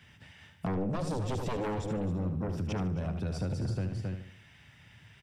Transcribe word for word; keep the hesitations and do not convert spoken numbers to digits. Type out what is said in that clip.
Um, this is just the announcement of the birth of John the Baptist. That's, that's, that's